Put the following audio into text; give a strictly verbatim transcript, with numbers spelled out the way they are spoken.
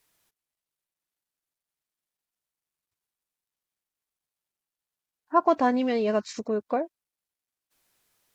하고 다니면 얘가 죽을걸?